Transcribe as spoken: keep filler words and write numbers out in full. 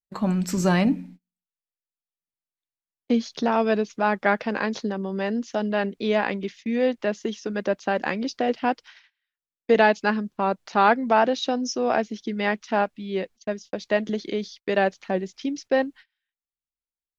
gekommen zu sein? Ich glaube, das war gar kein einzelner Moment, sondern eher ein Gefühl, das sich so mit der Zeit eingestellt hat. Bereits nach ein paar Tagen war das schon so, als ich gemerkt habe, wie selbstverständlich ich bereits Teil des Teams bin.